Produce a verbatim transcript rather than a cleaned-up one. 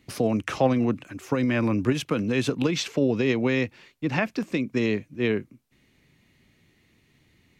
Hawthorn, Collingwood and Fremantle and Brisbane. There's at least four there where you'd have to think they're they're